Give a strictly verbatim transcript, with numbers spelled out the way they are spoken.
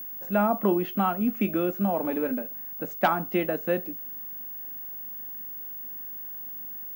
ആ പ്രൊവിഷനാണ് ഈ figures normally വരേണ്ടത്. The standard asset